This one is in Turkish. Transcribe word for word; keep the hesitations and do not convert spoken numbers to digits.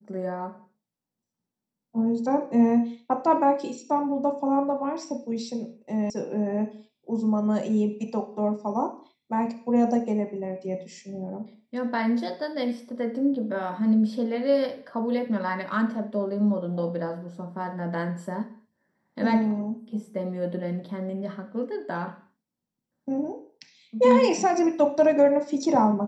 Ya. O yüzden, eee, hatta belki İstanbul'da falan da varsa bu işin, eee, eee, uzmanı, iyi bir doktor falan, belki buraya da gelebilir diye düşünüyorum. Ya, bence de de, işte, dediğim gibi, hani, bir şeyleri kabul etmiyorlar. Hani, Antep'te olayım modunda o biraz bu sefer nedense. E, belki Hımm. istemiyordur, hani, kendince haklıdır da. Hı hı. Ya, hayır, sadece bir doktora görünüp fikir almak